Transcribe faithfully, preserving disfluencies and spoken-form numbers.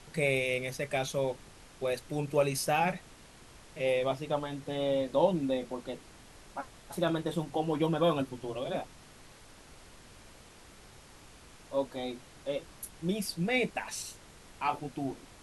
que en ese caso, pues puntualizar eh, básicamente dónde, porque básicamente es un cómo yo me veo en el futuro, ¿verdad? Ok. Eh, mis metas a futuro.